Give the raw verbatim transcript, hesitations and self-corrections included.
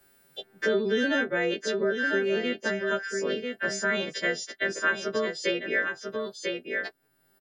The lunar rites were created by Huxley, a scientist and possible savior.